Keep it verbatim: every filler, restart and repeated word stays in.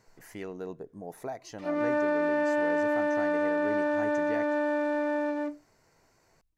feel a little bit more flexion and later release, whereas if I'm trying to hit a really high trajectory,